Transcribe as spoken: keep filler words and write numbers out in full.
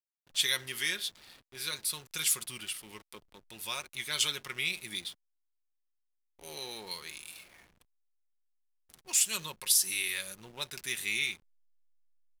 chega a minha vez e diz, olha, são três farturas, por favor, para, para, para levar. E o gajo olha para mim e diz, oi, o senhor não aparecia no Banco T R I?